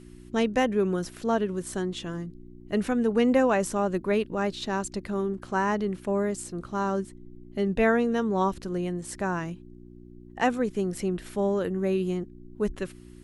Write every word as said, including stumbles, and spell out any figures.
My bedroom was flooded with sunshine, and from the window I saw the great white Shasta cone clad in forests and clouds and bearing them loftily in the sky. Everything seemed full and radiant with the